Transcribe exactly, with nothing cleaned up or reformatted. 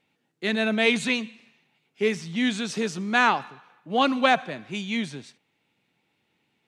Isn't it amazing? He uses his mouth. One weapon he uses.